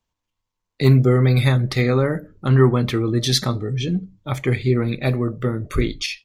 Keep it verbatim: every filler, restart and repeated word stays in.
In Birmingham Taylor underwent a religious conversion after hearing Edward Byrne preach.